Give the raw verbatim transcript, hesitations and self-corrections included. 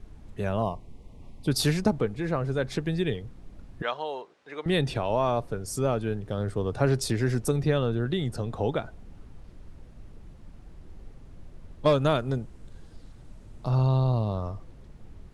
扁了，就其实它本质上是在吃冰激凌，然后这个面条啊、粉丝啊，就是你刚才说的，它是其实是增添了就是另一层口感。哦，那那啊。